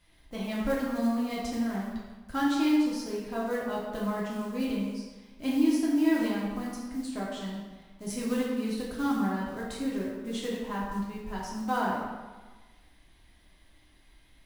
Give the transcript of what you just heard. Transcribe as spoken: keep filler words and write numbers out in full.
The hampered and lonely itinerant conscientiously covered up the marginal readings and used them merely on points of construction, as he would have used a comrade or tutor who should have happened to be passing by.